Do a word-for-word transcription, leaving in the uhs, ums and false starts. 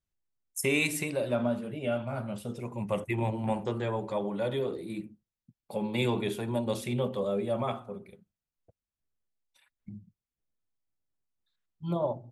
Sí, sí, la, la mayoría más. Nosotros compartimos un montón de vocabulario y conmigo, que soy mendocino, todavía más, porque no.